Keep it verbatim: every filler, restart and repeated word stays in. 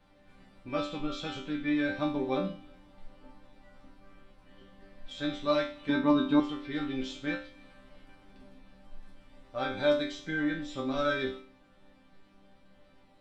Must of necessity be a humble one, since like uh, Brother Joseph Fielding Smith, I've had experience of my